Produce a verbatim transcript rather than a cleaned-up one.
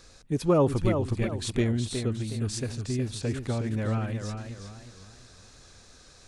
It's well for it's people well to get experience, experience of the necessity of safeguarding their eyes.